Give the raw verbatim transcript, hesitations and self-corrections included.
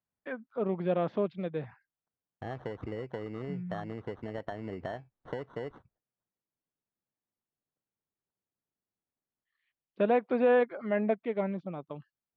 ए, रुक जरा सोचने दे। हाँ सोच ले, कोई नहीं, हम्म, पानी में सोचने का टाइम मिलता है, सोच सोच। चल एक तुझे एक मेंढक की कहानी सुनाता हूँ।